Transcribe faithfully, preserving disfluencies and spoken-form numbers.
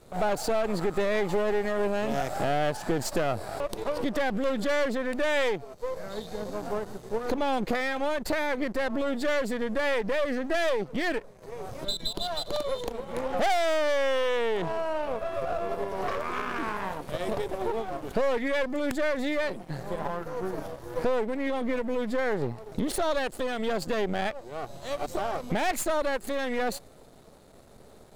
About Sutton's, get the eggs ready and everything? Yeah. That's good stuff. Let's get that blue jersey today. Yeah, he's gonna go break the plate. Come on, Cam, one time, get that blue jersey today. Day's a day, get it. Hey! Hood, you got a blue jersey yet? Hood, when are you going to get a blue jersey? You saw that film yesterday, Mac. Yeah, I saw it. Mac saw that film yesterday.